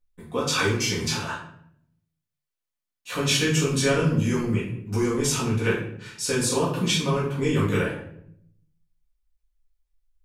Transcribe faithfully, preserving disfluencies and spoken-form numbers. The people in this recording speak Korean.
과 자율주행차다. 현실에 존재하는 유형 및 무형의 사물들을 센서와 통신망을 통해 연결해